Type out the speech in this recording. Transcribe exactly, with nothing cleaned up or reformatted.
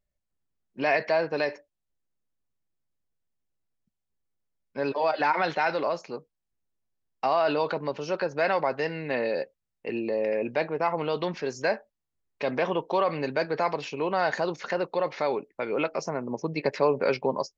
لا، التلاتة تلاتة. اللي هو اللي عمل تعادل اصلا. اه، اللي هو كانت مفروشة كسبانة، وبعدين آه، ال- الباك بتاعهم اللي هو دومفريز ده كان بياخد الكرة من الباك بتاع برشلونة، خده في خد الكرة بفاول، فبيقول لك اصلا ان المفروض دي كانت فاول، ما تبقاش جون اصلا.